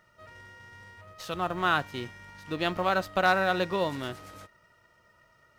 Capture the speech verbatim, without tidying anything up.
Sono armati. Dobbiamo provare a sparare alle gomme.